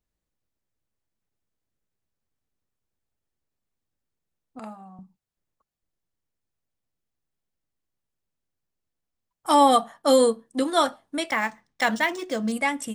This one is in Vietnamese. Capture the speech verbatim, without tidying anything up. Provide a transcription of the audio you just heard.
Ờ. Ờ, ừ, đúng rồi. Mấy cả cảm giác như kiểu mình đang chỉ